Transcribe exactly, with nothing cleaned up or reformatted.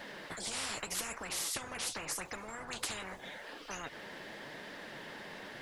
Yeah, exactly. So much space. Like, the more we can... Uh,